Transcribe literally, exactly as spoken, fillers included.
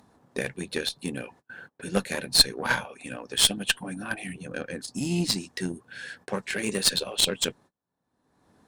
that we just, you know, we look at it and say, wow, you know, there's so much going on here. You know, it's easy to portray this as all sorts of